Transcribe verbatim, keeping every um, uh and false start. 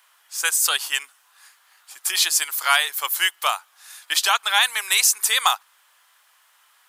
Setzt euch hin. Die Tische sind frei verfügbar. Wir starten rein mit dem nächsten Thema.